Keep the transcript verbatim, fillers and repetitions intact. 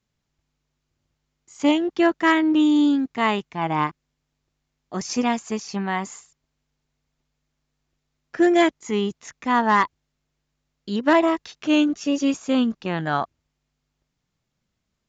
選挙管理委員会からお知らせします。くがついつかは茨城県知事選挙の